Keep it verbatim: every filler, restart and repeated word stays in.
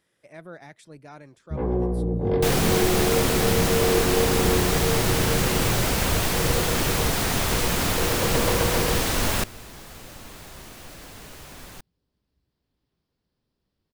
ever actually got in trouble in school.